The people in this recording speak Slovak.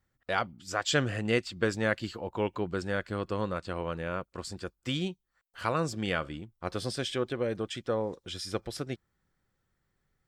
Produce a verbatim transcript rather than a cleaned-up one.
Ja začnem hneď bez nejakých okolkov, bez nejakého toho naťahovania. Prosím ťa, ty, chalan z Mijavy, a to som sa ešte od teba aj dočítal, že si za posledných